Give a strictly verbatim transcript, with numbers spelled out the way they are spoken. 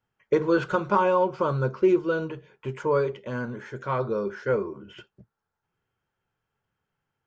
It was compiled from the Cleveland, Detroit, and Chicago shows.